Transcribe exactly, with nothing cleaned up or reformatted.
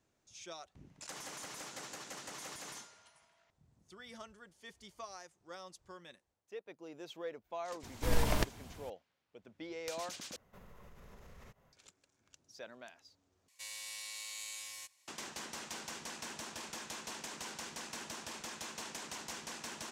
Shot. three hundred fifty-five rounds per minute. Typically, this rate of fire would be very hard to control, but the B A R, center mass.